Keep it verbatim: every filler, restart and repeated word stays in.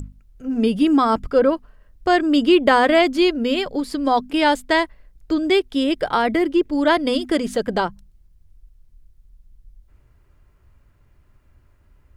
मिगी माफ करो, पर मिगी डर ऐ जे में उस मौके आस्तै तुं'दे केक आर्डर गी पूरा नेईं करी सकदा।